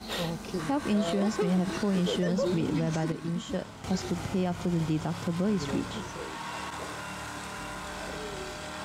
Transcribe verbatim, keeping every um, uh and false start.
Okay. Health insurance may have co-insurance rate whereby the insured has to pay after the deductible is reached.